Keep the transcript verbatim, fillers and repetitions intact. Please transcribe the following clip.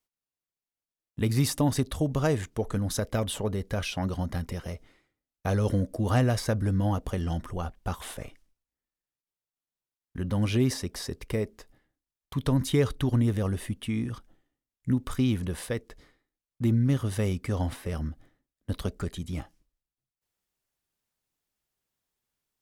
L'existence est trop brève pour que l'on s'attarde sur des tâches sans grand intérêt, alors on court inlassablement après l'emploi parfait. Le danger, c'est que cette quête, tout entière tournée vers le futur, nous prive de fait des merveilles que renferme notre quotidien.